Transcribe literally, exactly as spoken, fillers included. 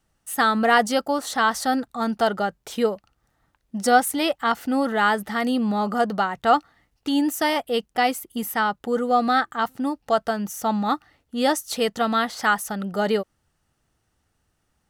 साम्राज्यको शासनअन्तर्गत थियो, जसले आफ्नो राजधानी मगधबाट तिन सय एक्काइस इसापूर्वमा आफ्नो पतनसम्म यस क्षेत्रमा शासन गऱ्यो।